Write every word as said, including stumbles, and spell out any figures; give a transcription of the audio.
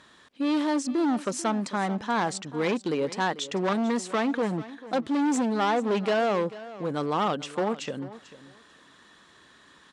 He has been for some time past greatly attached to one Miss Franklin, a pleasing, lively girl, with a large fortune.